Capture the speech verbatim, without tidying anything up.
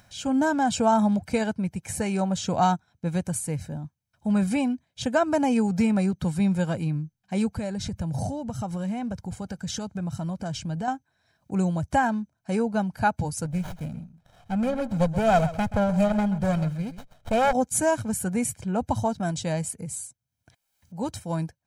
שונה מהשואה המוכרת מטקסי יום השואה בבית הספר. הוא מבין שגם בין היהודים היו טובים ורעים. היו כאלה שתמכו בחבריהם בתקופות הקשות במחנות ההשמדה, ולעומתם היו גם קאפו סדיסטים. אמיר מתוודע על הקאפו הרמן דונביץ', היה רוצח וסדיסט לא פחות מאנשי ה-אס אס. גוטפרוינד